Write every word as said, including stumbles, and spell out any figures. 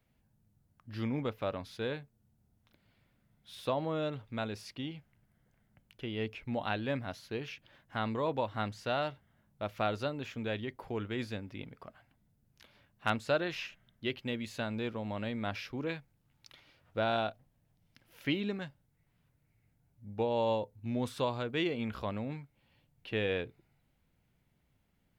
جنوب فرانسه، ساموئل مالسکی که یک معلم هستش همراه با همسر و فرزندشون در یک کلبه زندگی میکنن. همسرش یک نویسنده رمانای مشهوره و فیلم با مصاحبه این خانم که